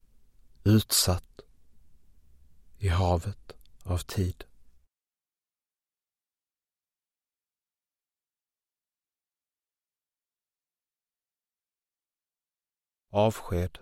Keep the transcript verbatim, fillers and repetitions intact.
utsatt i havet av tid. Avsked.